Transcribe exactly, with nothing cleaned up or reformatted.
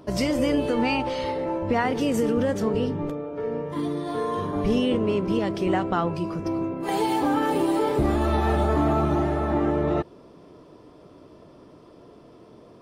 जिस दिन तुम्हें प्यार की जरूरत होगी, भीड़ में भी अकेला पाओगी खुद को।